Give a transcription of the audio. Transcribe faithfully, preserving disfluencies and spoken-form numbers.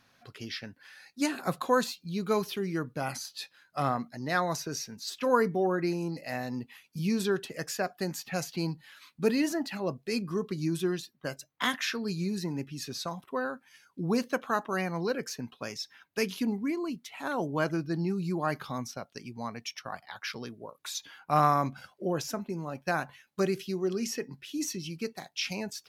application. Yeah, of course, you go through your best um, analysis and storyboarding and user t- acceptance testing, but it isn't until a big group of users that's actually using the piece of software with the proper analytics in place that you can really tell whether the new U I concept that you wanted to try actually works um, or something like that. But if you release it in pieces, you get that chance